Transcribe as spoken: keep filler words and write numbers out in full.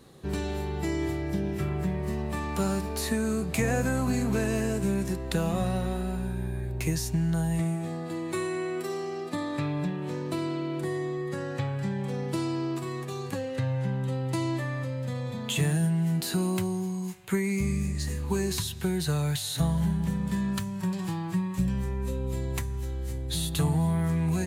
But together we weather the darkest night. Gentle breeze whispers our song.